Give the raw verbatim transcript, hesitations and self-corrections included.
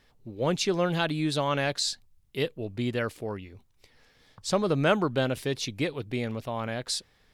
Once you learn how to use OnX, it will be there for you. Some of the member benefits you get with being with OnX: